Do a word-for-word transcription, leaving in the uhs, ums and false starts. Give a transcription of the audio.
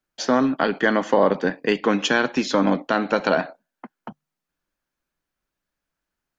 Peterson al pianoforte e i concerti sono ottantatré.